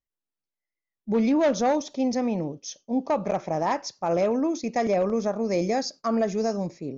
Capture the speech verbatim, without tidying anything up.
Bulliu els ous quinze minuts; un cop refredats, peleu-los i talleu-los a rodelles amb l'ajuda d'un fil.